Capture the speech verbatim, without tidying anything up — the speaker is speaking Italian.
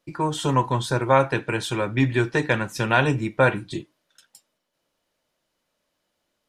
sono conservate presso la Biblioteca Nazionale di Parigi.